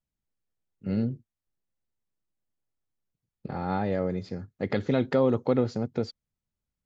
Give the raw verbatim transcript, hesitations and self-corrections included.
Mm. Ah, ya, buenísimo. Es que al fin y al cabo los cuatro semestres